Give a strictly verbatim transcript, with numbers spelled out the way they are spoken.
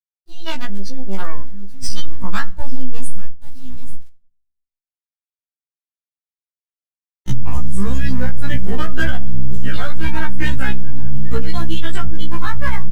いいえがにじゅうびょう。新コマンド品です。暑い夏に困ったら、山手が現在、冬のヒートショックに困ったら、